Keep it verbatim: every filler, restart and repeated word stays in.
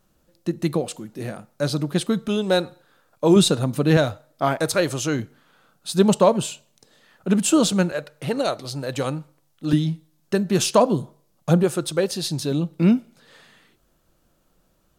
det, det går sgu ikke det her. Altså du kan sgu ikke byde en mand og udsætte ham for det her Nej. af tre forsøg. Så det må stoppes. Og det betyder simpelthen, at henrettelsen af John Lee, den bliver stoppet, og han bliver ført tilbage til sin celle. Mm.